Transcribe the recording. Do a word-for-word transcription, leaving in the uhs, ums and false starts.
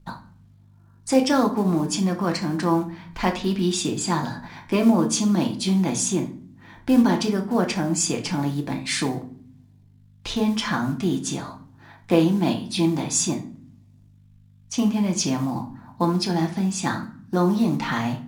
在照顾母亲的过程中，他提笔写下了给母亲美君的信，并把这个过程写成了一本书。天长地久，给美君的信。今天的节目，我们就来分享龙应台